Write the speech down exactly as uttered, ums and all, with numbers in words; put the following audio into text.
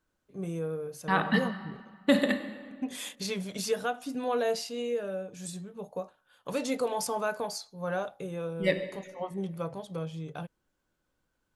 Mais heu, ça va être bien. Ah! J'ai vu j'ai rapidement lâché, heu, je sais plus pourquoi. En fait, j'ai commencé en vacances, voilà et heu, quand je suis revenue de vacances, bah, j'ai arr